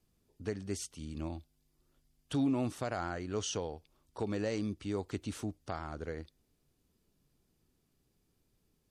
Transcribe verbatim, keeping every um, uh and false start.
del destino. Tu non farai, lo so, come l'empio che ti fu padre.